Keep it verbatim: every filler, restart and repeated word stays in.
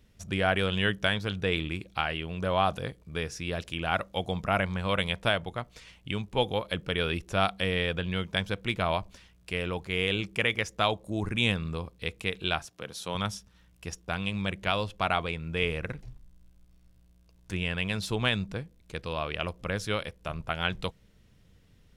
diario del New York Times, el Daily, hay un debate de si alquilar o comprar es mejor en esta época, y un poco el periodista eh, del New York Times explicaba que lo que él cree que está ocurriendo es que las personas que están en mercados para vender tienen en su mente que todavía los precios están tan altos